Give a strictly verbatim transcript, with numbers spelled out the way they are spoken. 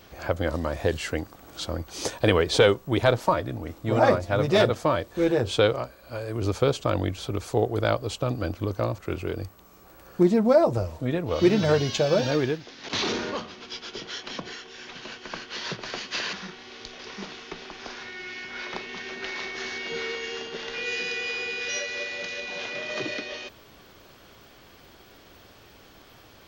having my head shrink something. Anyway, so we had a fight, didn't we? You right, and I had, we a, did. had a fight. We did. So I, I, it was the first time we'd sort of fought without the stuntmen to look after us, really. We did well, though. We did well. We didn't hurt each other. No, we didn't.